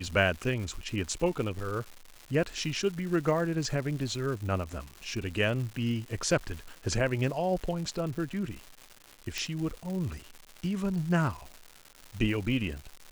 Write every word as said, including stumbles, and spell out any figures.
these bad things which he had spoken of her, yet she should be regarded as having deserved none of them, should again be accepted as having in all points done her duty, if she would only, even now, be obedient